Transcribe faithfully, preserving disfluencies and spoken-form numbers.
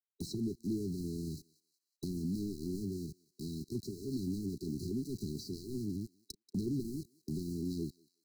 Sau một mùa và mùa là cái chỗ mà nơi là tổng thống có thể sẽ đến đó vào ngày